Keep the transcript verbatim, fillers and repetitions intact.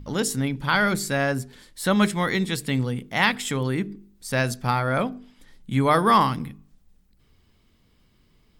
listening, Paro says, so much more interestingly, actually, says Paro, you are wrong.